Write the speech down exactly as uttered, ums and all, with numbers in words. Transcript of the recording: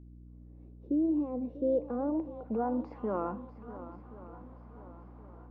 He had his arm round her.